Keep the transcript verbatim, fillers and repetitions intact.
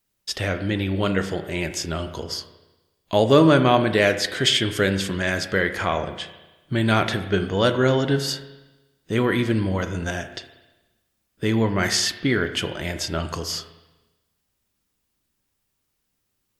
to have many wonderful aunts and uncles. Although my mom and dad's Christian friends from Asbury College may not have been blood relatives, they were even more than that. They were my spiritual aunts and uncles.